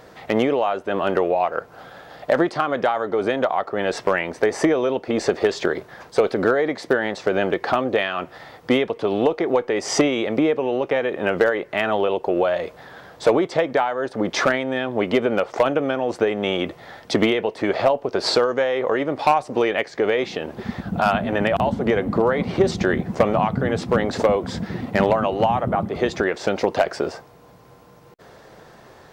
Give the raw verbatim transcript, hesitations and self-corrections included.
and utilize them underwater. Every time a diver goes into Ocarina Springs, they see a little piece of history. So it's a great experience for them to come down, be able to look at what they see, and be able to look at it in a very analytical way. So we take divers, we train them, we give them the fundamentals they need to be able to help with a survey or even possibly an excavation. Uh, and then they also get a great history from the Ocarina Springs folks and learn a lot about the history of Central Texas.